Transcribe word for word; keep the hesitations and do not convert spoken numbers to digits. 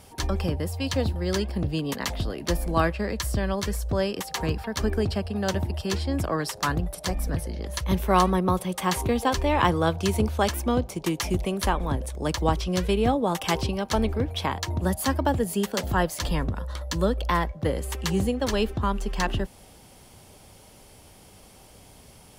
Okay, this feature is really convenient actually. This larger external display is great for quickly checking notifications or responding to text messages. And for all my multitaskers out there, I loved using Flex Mode to do two things at once, like watching a video while catching up on the group chat. Let's talk about the Z Flip five's camera. Look at this. Using the Wave Palm to capture